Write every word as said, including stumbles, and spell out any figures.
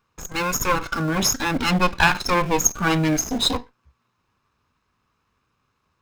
Minister of Commerce and ended after his prime ministership.